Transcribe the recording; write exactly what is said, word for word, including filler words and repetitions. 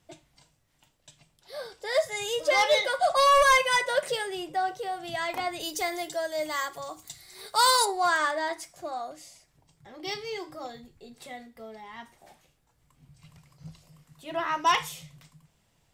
这是enchanted golden. Oh my god! Don't kill me! Don't kill me! I got the enchanted golden apple. Oh wow, that's close. I'm giving you golden enchanted golden apple. Do you know how much?